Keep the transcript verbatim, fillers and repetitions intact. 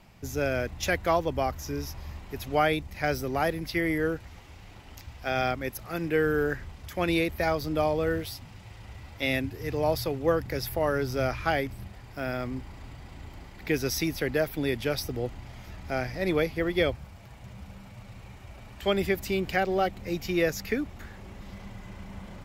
Uh, check all the boxes. It's white, has the light interior. Um, it's under twenty-eight thousand dollars, and it'll also work as far as uh, height, um, because the seats are definitely adjustable. Uh, anyway, here we go. twenty fifteen Cadillac A T S Coupe.